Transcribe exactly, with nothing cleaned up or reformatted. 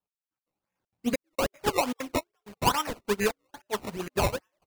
Y desde ese momento comenzaron a estudiar las posibilidades